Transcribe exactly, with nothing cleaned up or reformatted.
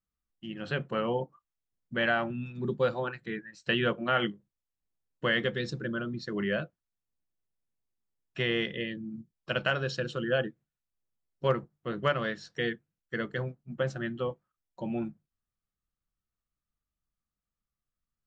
y no sé, puedo ver a un grupo de jóvenes que necesita ayuda con algo. Puede que piense primero en mi seguridad que en tratar de ser solidario. Por, pues bueno, es que creo que es un, un pensamiento común.